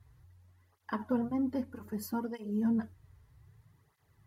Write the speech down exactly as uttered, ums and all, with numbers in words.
Actualmente es profesor de guion.